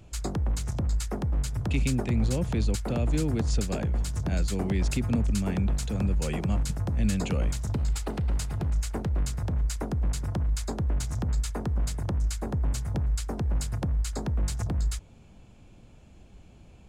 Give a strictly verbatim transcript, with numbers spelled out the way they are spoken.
Kicking things off is Octavio with Survive. As always, keep an open mind, turn the volume up, and enjoy.